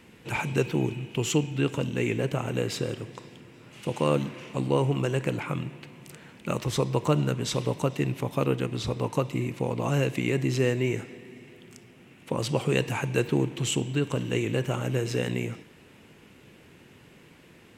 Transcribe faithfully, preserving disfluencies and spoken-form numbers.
يتحدثون تصدق الليلة على سارق، فقال اللهم لك الحمد، لا تصدقن بصدقة، فخرج بصدقته فوضعها في يد زانية، فأصبحوا يتحدثون تصدق الليلة على زانية.